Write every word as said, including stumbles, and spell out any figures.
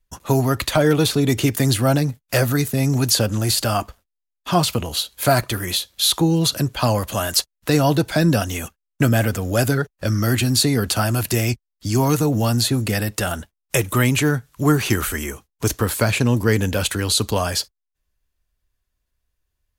who work tirelessly to keep things running, everything would suddenly stop. Hospitals, factories, schools, and power plants, they all depend on you. No matter the weather, emergency, or time of day, you're the ones who get it done. At Grainger, we're here for you with professional-grade industrial supplies.